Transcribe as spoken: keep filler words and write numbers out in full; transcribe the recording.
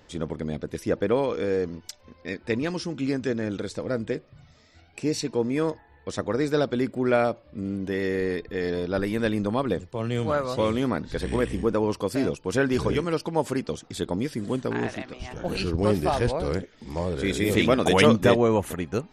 sino porque me apetecía. Pero eh, eh, teníamos un cliente en el restaurante que se comió... ¿Os acordáis de la película de eh, La leyenda del indomable? Paul Newman. Paul Newman, que se come cincuenta huevos cocidos. Pues él dijo, yo me los como fritos. Y se comió cincuenta huevos fritos. Uy, eso es muy indigesto, ¿eh? Madre sí, sí, sí. Bueno, de hecho, ¿cincuenta huevos fritos?